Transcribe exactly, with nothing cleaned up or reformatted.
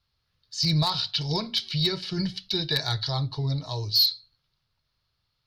Sie macht rund vier Fünftel der Erkrankungen aus.